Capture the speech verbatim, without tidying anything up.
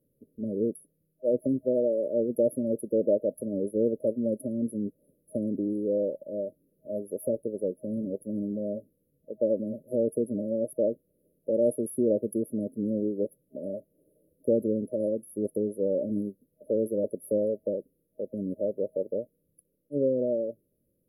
Maybe. I think that uh, I would definitely like to go back up to my reserve a couple more times and try and be uh, uh, as effective as I can with learning more about my heritage and my aspect. But also see what I could do for my community with uh, graduating college, see if there's uh, any holes that I could fill that, that they need help with over there. Anyway, uh,